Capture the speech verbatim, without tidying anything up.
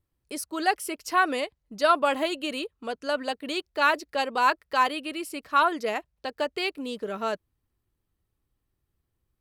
स्कूलक शिक्षामे जँ बढ़ईगिरी मतलब लकड़ीक काज करबाक कारीगरी सिखाओल जाय तँ कतेक नीक रहत।